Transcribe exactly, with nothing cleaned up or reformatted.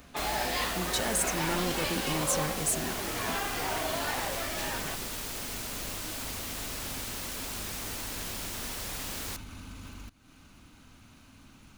You just know that the answer is no.